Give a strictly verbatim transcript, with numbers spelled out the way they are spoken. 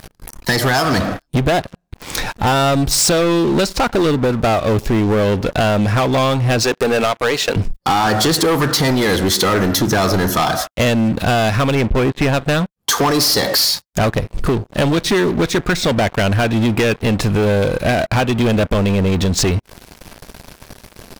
Thanks for having me. You bet. Um, so let's talk a little bit about O three World. Um, how long has it been in operation? Uh, just over ten years. We started in two thousand five. And uh, how many employees do you have now? twenty-six. Okay, cool. And what's your what's your personal background? How did you get into the? Uh, how did you end up owning an agency?